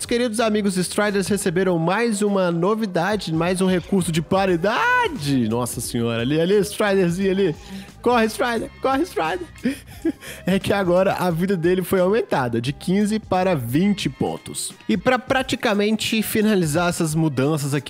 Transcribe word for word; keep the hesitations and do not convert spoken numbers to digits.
Os queridos amigos Striders receberam mais uma novidade, mais um recurso de paridade. Nossa senhora, ali, ali, Striderzinho ali. Corre, Strider, corre, Strider. É que agora a vida dele foi aumentada de quinze para vinte pontos. E para praticamente finalizar essas mudanças aqui